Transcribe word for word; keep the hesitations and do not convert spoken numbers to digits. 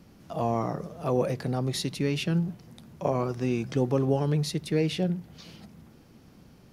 or our economic situation or the global warming situation.